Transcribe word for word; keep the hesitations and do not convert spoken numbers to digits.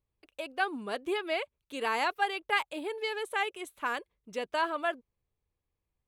एकदम मध्यमे किराया पर एकटा एहन व्यावसायिक स्थान जतय हमर